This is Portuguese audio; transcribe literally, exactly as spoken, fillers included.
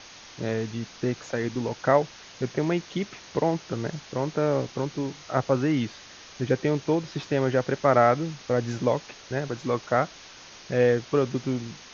é, de ter que sair do local, eu tenho uma equipe pronta, né? Pronta, pronto a fazer isso. Eu já tenho todo o sistema já preparado para desloque, né? Para deslocar é, produto